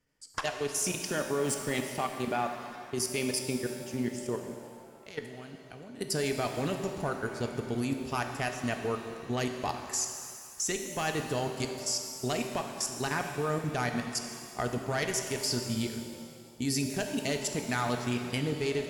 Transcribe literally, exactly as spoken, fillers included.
That was C. Trent Rosecrans talking about his famous King Griffey Junior story. Hey everyone, I wanted to tell you about one of the partners of the Believe Podcast Network, Lightbox. Say goodbye to dull gifts. Lightbox lab-grown diamonds are the brightest gifts of the year. Using cutting-edge technology and innovative